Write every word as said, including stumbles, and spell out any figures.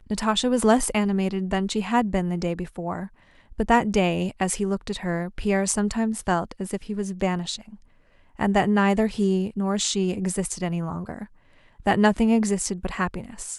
Natasha was less animated than she had been the day before, but that day, as he looked at her, Pierre sometimes felt as if he was vanishing, and that neither he nor she existed any longer, that nothing existed but happiness,